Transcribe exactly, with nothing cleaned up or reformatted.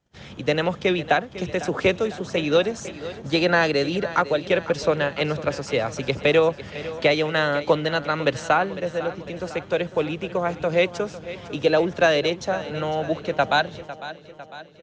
Y tenemos que evitar que este sujeto y sus seguidores lleguen a agredir a cualquier persona en nuestra sociedad. Así que espero que haya una condena transversal desde los distintos sectores políticos a estos hechos y que la ultraderecha no busque tapar